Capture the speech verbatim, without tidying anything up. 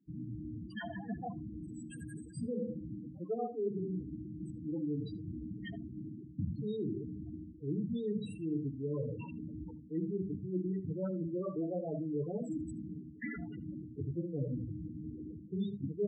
고등학교 애들이 이런 거지. 에이디에이치에도요, 에이디에이치 대단한 문제가 뭐가 나중에는 그런 거예요. 이 그거